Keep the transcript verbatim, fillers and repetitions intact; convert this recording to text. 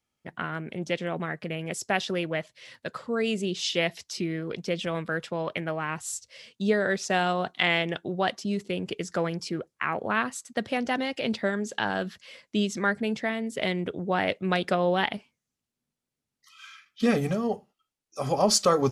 um, in digital marketing, especially with the crazy shift to digital and virtual in the last year or so? And what do you think is going to outlast the pandemic in terms of these marketing trends, and what might go away? Yeah, you know, I'll I'll start with